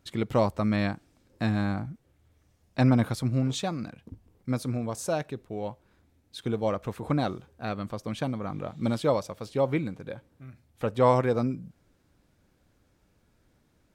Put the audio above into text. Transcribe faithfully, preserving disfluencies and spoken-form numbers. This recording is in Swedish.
skulle prata med eh, en människa som hon känner. Men som hon var säker på skulle vara professionell. Även fast de känner varandra. Men jag var så här, fast jag vill inte det. Mm. För att jag har redan